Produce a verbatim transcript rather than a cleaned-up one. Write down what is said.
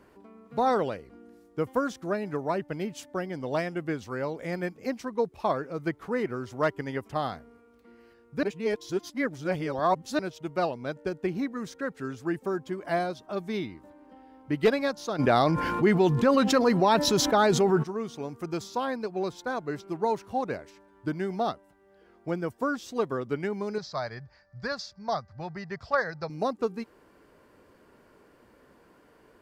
Barley, the first grain to ripen each spring in the land of Israel and an integral part of the Creator's reckoning of time. This gives its development that the Hebrew Scriptures refer to as Aviv. Beginning at sundown, we will diligently watch the skies over Jerusalem for the sign that will establish the Rosh Chodesh, the new month. When the first sliver of the new moon is sighted, this month will be declared the month of the